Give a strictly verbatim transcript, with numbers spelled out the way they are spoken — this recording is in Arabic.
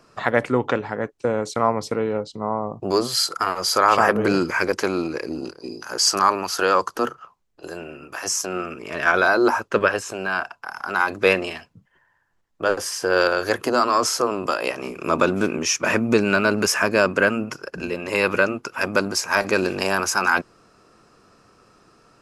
حاجات لوكال، حاجات آه، صناعة مصرية، صناعة بص انا الصراحه بحب شعبية. الحاجات ال- ال- الصناعه المصريه اكتر، لان بحس ان يعني على الاقل حتى بحس ان انا عجباني يعني. بس آه، غير كده انا اصلا ب... يعني ما بلب... مش بحب ان انا البس حاجه براند لان هي براند، بحب البس الحاجه لان هي مثلا